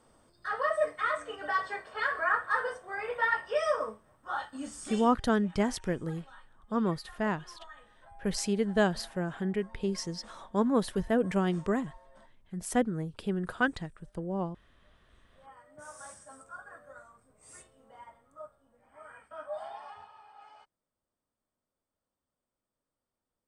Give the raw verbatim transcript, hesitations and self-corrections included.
I wasn't asking about your camera. I was worried about you. But you see... He walked on desperately, almost fast, proceeded thus for a hundred paces, almost without drawing breath, and suddenly came in contact with the wall. Yeah, not like some other girls who treat you bad and look even worse.